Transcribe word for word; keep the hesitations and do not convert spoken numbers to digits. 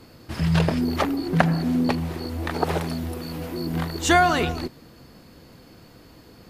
Shirley!